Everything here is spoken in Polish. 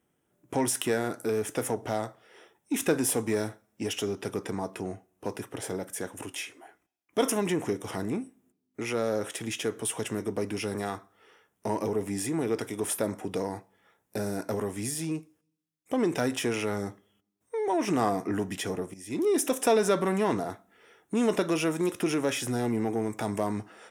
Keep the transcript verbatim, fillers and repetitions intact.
polskie w T V P i wtedy sobie jeszcze do tego tematu po tych preselekcjach wrócimy. Bardzo Wam dziękuję, kochani, że chcieliście posłuchać mojego bajdurzenia o Eurowizji, mojego takiego wstępu do e, Eurowizji. Pamiętajcie, że można lubić Eurowizję. Nie jest to wcale zabronione. Mimo tego, że niektórzy Wasi znajomi mogą tam Wam